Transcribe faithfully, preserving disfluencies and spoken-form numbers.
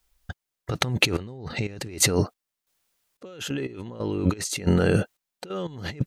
Потом кивнул и ответил: «Пошли в малую гостиную. Там и